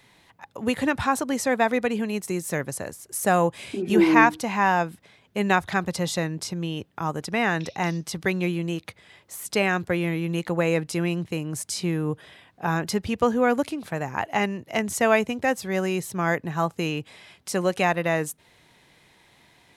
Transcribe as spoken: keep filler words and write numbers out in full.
we couldn't possibly serve everybody who needs these services. So mm-hmm. you have to have enough competition to meet all the demand and to bring your unique stamp or your unique way of doing things to uh, to people who are looking for that. And and so I think that's really smart and healthy to look at it as